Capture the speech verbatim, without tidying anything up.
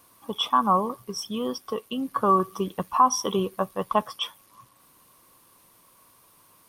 The channel is used to encode the opacity of a texture.